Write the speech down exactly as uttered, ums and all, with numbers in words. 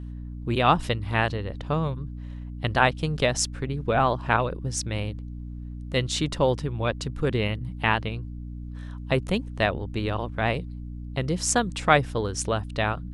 We often had it at home, and I can guess pretty well how it was made." Then she told him what to put in, adding, "I think that will be all right, and if some trifle is left out,